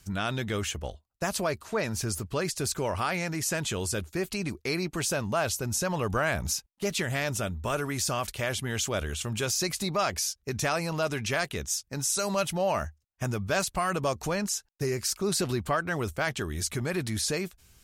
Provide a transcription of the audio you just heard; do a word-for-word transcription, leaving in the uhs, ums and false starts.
non-negotiable. That's why Quince is the place to score high-end essentials at fifty to eighty percent less than similar brands. Get your hands on buttery soft cashmere sweaters from just sixty bucks, Italian leather jackets, and so much more. And the best part about Quince, they exclusively partner with factories committed to safe,